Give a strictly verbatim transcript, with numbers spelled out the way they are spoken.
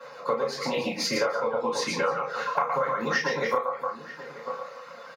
Kodex knihy Sirachovo Syna, ako aj dnešnej evanjelie